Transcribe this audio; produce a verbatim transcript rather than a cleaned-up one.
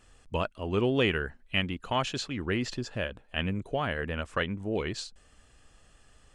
But a little later, Andy cautiously raised his head and inquired in a frightened voice,